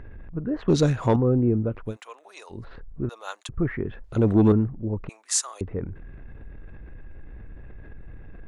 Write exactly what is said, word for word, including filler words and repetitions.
But this was a harmonium that went on wheels, with a man to push it, and a woman walking beside him.